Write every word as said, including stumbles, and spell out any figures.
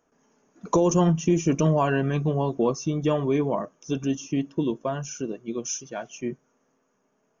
高昌区是中华人民共和国新疆维吾尔自治区吐鲁番市的一个市辖区。